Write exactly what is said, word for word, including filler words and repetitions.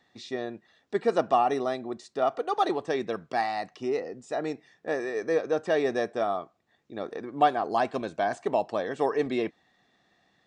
because of body language stuff, but nobody will tell you they're bad kids. I mean, they, they'll tell you that, uh, you know, they might not like them as basketball players or N B A